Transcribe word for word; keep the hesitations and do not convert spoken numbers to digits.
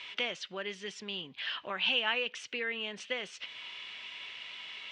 this. What does this mean? Or, hey, I experienced this.